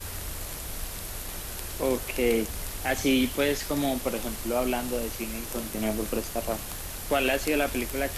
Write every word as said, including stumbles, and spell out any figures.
Ok, así pues como por ejemplo hablando de cine y continuando por esta rama, ¿cuál ha sido la película